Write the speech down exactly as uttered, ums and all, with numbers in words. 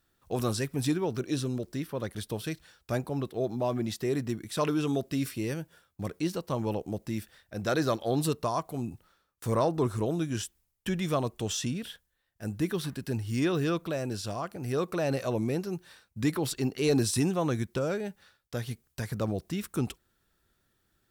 Of dan zegt men, zie je wel, er is een motief, wat Christophe zegt. Dan komt het Openbaar Ministerie, die, ik zal u eens een motief geven, maar is dat dan wel het motief? En dat is dan onze taak om, vooral door grondige studie van het dossier, en dikwijls zit het in heel, heel kleine zaken, heel kleine elementen, dikwijls in ene zin van een getuige, dat je dat, je dat motief kunt